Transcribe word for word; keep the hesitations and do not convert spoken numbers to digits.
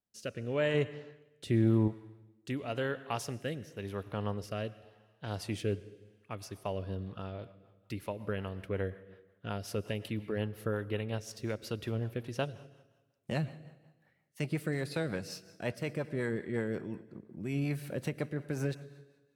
stepping away to do other awesome things that he's working on on the side. Uh, so you should obviously follow him, uh, Default Bryn on Twitter. Uh, so thank you, Bryn, for getting us to episode two hundred fifty-seven. Yeah. Thank you for your service. I take up your, your leave. I take up your position.